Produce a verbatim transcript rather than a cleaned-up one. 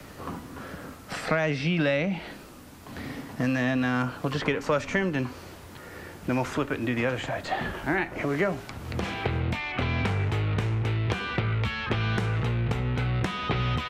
Fragile. And then uh, we'll just get it flush trimmed, and then we'll flip it and do the other sides. All right, here we go.